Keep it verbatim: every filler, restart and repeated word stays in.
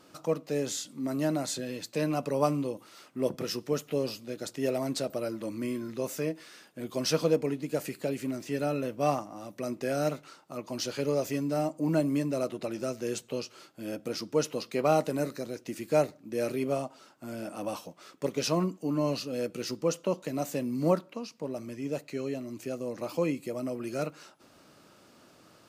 Las Cortes mañana se estén aprobando los presupuestos de Castilla-La Mancha para el dos mil doce, el Consejo de Política Fiscal y Financiera les va a plantear al consejero de Hacienda una enmienda a la totalidad de estos eh, presupuestos que va a tener que rectificar de arriba eh, abajo, porque son unos eh, presupuestos que nacen muertos por las medidas que hoy ha anunciado Rajoy y que van a obligar